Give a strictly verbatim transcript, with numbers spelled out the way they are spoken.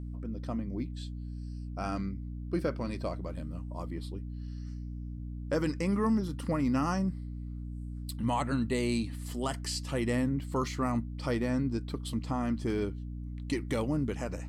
in the coming weeks. Um, we've had plenty to talk about him, though, obviously. Evan Ingram is a twenty-nine. Modern day flex tight end, first round tight end that took some time to get going, but had a